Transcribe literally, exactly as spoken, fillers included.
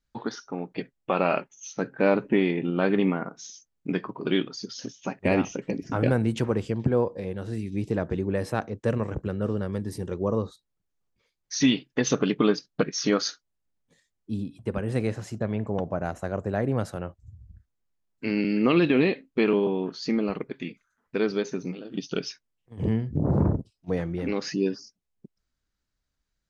Ojo, es como que para sacarte lágrimas de cocodrilo, ¿sí? O sea, sacar y Mira, sacar y a mí me sacar. han dicho, por ejemplo, eh, no sé si viste la película esa, Eterno Resplandor de una mente sin recuerdos, Sí, esa película es preciosa. y, y ¿te parece que es así también como para sacarte lágrimas o no? Mm, No le lloré, pero sí me la repetí. Tres veces me la he visto esa. Ujú. Bien, bien. No, sí es.